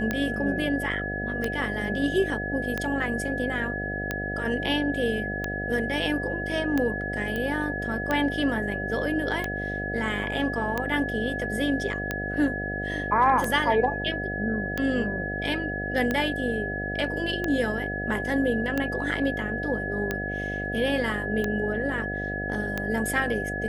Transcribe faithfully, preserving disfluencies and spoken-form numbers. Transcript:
đi công viên dạo với cả là đi hít thở không khí trong lành xem thế nào. Còn em thì gần đây em cũng thêm một cái thói quen khi mà rảnh rỗi nữa ấy, là em có đăng ký đi tập gym chị ạ. À, thật ra là đó. em ừ. Ừ, em gần đây thì em cũng nghĩ nhiều ấy, bản thân mình năm nay cũng hai mươi tám tuổi rồi, thế nên là mình muốn là uh, làm sao để cái